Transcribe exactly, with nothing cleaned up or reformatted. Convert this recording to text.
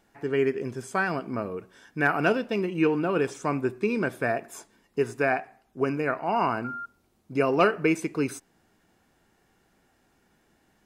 activated into silent mode. Now, another thing that you'll notice from the theme effects is that when they're on, the alert basically